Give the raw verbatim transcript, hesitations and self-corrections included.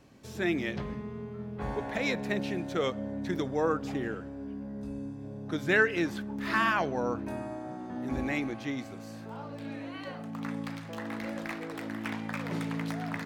Sing it, but pay attention to, to the words here, because there is power in the name of Jesus.